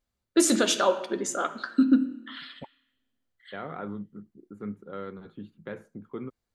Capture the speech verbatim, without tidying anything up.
Bisschen verstaubt, würde ich sagen. Ja, also das sind äh, natürlich die besten Gründe.